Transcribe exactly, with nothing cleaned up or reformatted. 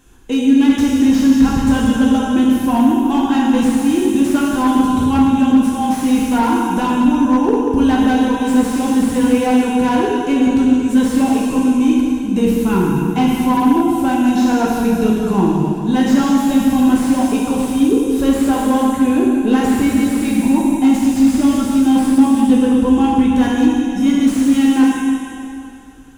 Et United Nations Capital Development Fund ont investi deux cent quarante-trois millions de francs C F A dans Mouro pour la valorisation des céréales locales et l'autonomisation économique des femmes. Informe financial afrique point com. L'agence d'information ECOFIN fait savoir que la C D C Group, institution de financement du développement britannique, vient de signer un acte